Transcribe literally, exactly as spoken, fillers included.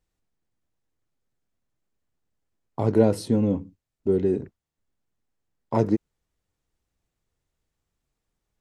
Agresyonu böyle agre